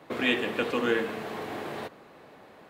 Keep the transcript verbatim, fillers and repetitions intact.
мероприятия, которые